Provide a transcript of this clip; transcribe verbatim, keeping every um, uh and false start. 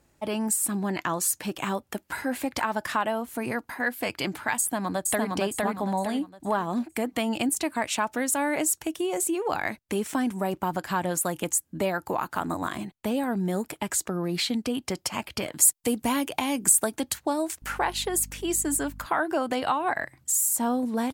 letting someone else pick out the perfect avocado for your perfect impress them on the third date guacamole? Well, good thing Instacart shoppers are as picky as you are. They find ripe avocados like it's their guac on the line. They are milk expiration date detectives. They bag eggs like the twelve precious pieces of cargo they are. So let